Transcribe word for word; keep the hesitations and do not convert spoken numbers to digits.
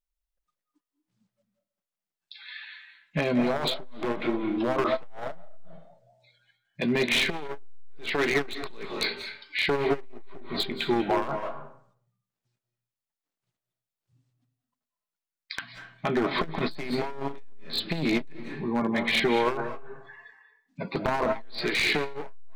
And we also want to go to waterfall and make sure this right here is clicked. Show radio frequency toolbar. Under frequency mode and speed, we want to make sure at the bottom here it says show